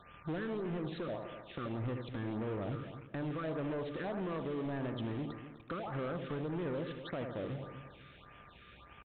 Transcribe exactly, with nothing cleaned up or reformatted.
Learning himself from Hispaniola, and by the most admirable management, got her for the nearest trifle.